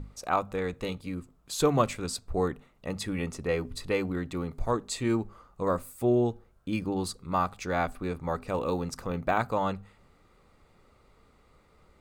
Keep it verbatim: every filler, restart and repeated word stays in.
out there, thank you so much for the support and tune in today. Today we are doing part two of our full Eagles mock draft. We have Markel Owens coming back on